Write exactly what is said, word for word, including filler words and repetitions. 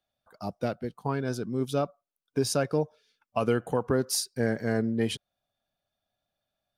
up that Bitcoin as it moves up this cycle. Other corporates and, and nations